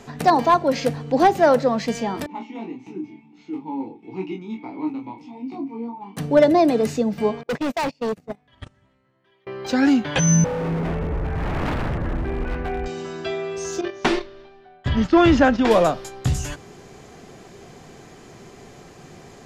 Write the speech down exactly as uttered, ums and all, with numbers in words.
但我发过誓不会再有这种事情。他需要点刺激，事后我会给你一百万担保。钱就不用了。为了妹妹的幸福，我可以再试一次。佳丽，西西，你终于想起我了。